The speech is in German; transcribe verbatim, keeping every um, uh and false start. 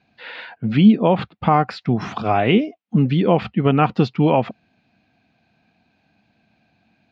Wie oft parkst du frei und wie oft übernachtest du auf